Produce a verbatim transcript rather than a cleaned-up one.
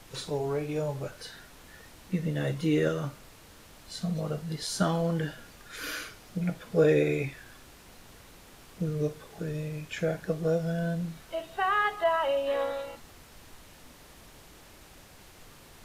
this little radio, but give you an idea somewhat of the sound. I'm gonna play. We will play track eleven. If I die young.